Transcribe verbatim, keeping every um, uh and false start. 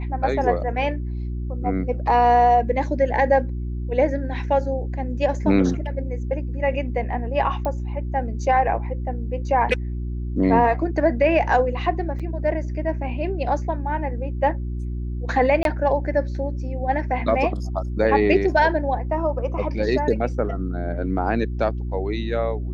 احنا مثلا ايوه. زمان كنا مم. بنبقى بناخد الأدب ولازم نحفظه، كان دي أصلا مم. مشكلة بالنسبة لي كبيرة جدا، أنا ليه أحفظ حتة من شعر أو حتة من بيت شعر؟ مم. فكنت بتضايق قوي لحد ما في مدرس كده فهمني أصلا معنى البيت ده وخلاني أقرأه كده بصوتي وأنا لا فاهماه، طبعا حبيته هتلاقي بقى من وقتها وبقيت أحب هتلاقيكي الشعر جدا. مثلا المعاني بتاعته قوية